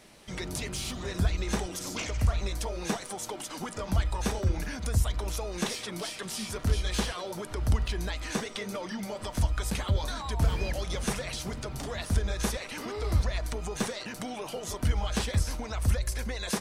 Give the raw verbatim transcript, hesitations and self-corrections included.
Tip shooting lightning bolts with the frightening tone, rifle scopes with the microphone. The psycho zone catching whack them seeds up in the shower with the butcher knife, making all you motherfuckers cower. Devour all your flesh with the breath and attack with the rap of a vet. Bullet holes up in my chest when I flex, man. I